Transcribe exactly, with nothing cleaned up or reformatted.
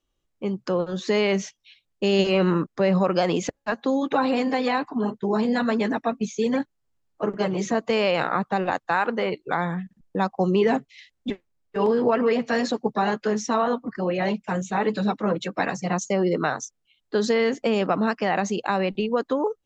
Entonces, em, pues organiza tú tu agenda ya, como tú vas en la mañana para piscina, organízate hasta la tarde, la, la comida. Yo, yo igual voy a estar desocupada todo el sábado porque voy a descansar, entonces aprovecho para hacer aseo y demás. Entonces, eh, vamos a quedar así. Averigua tú